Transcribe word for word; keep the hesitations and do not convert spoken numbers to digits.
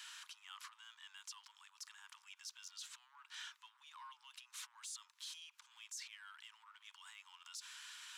looking out for them, and that's ultimately what's going to have to lead this business forward. But we are looking for some key points here in order to be able to hang on to this.